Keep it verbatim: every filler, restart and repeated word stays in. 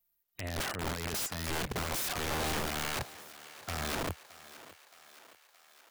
and her latest thing is to uh, um,